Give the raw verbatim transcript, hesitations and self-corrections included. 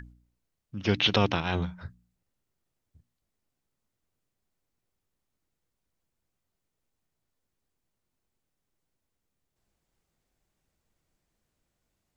你就知道答案了。